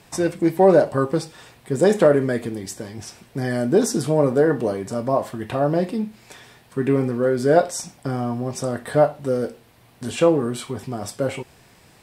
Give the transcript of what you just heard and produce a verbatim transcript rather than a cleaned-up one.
specifically for that purpose, because they started making these things. And this is one of their blades I bought for guitar making, for doing the rosettes. Um, once I cut the, the shoulders with my special